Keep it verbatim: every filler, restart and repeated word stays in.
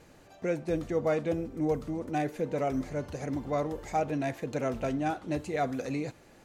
بريزيدنت جو بايدن نودو ناي فيدرال محرت تحر مقبارو حاد ناي فيدرال دانيا نتي ابلعلي